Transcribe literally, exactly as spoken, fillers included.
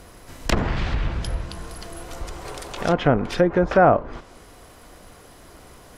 Y'all trying to take us out.